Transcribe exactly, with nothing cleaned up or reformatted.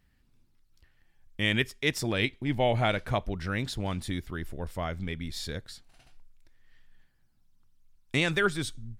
And it's it's late. We've all had a couple drinks. One, two, three, four, five, maybe six. And there's this